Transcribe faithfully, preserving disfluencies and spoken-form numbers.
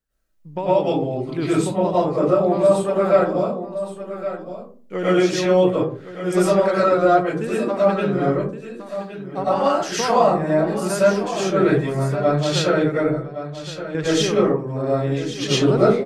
Baba baba oldu biliyorsun o noktada. Ondan sonra galiba ondan sonra galiba öyle bir şey oldu. Ne zaman karar devam etti tam bilmiyorum. Ama şu an yani sen şöyle diyeyim, hani ben aşağı yukarı yaşıyorum burada yani üç yıldır.